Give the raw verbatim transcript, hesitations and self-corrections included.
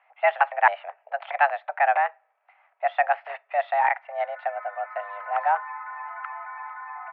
Pierwszy raz graliśmy. Do trzech razy sztukę robię. Pierwszego, pierwszej akcji nie liczę, bo to było coś dziwnego.